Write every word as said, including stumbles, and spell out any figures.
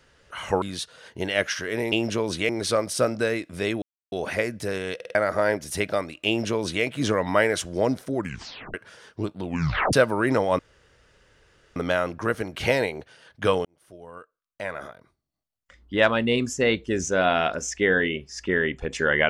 Hurries in extra innings. Angels, Yankees on Sunday. They will head to Anaheim to take on the Angels. Yankees are a minus one forty with Luis Severino on the mound. Griffin Canning going for Anaheim. Yeah, my namesake is uh, a scary, scary pitcher. I got